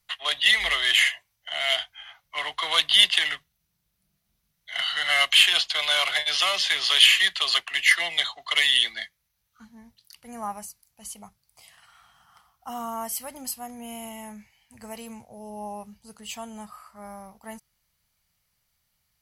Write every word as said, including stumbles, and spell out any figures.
Владимирович, руководитель общественной организации «Защита заключенных Украины». Угу. Поняла вас. Спасибо. Сегодня мы с вами говорим о заключенных украинских.